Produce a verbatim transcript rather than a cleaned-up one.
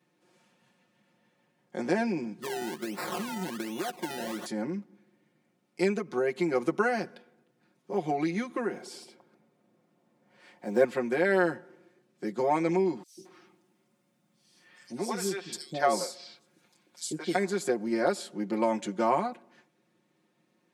And then they, they see him, they recognize him in the breaking of the bread, the Holy Eucharist. And then from there, they go on the move. And what does this tell us? It reminds us that we, yes, we belong to God,